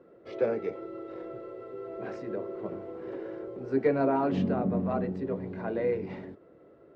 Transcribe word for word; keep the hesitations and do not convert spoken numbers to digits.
Steige. Lass sie doch kommen. Unser Generalstab erwartet sie doch in Calais.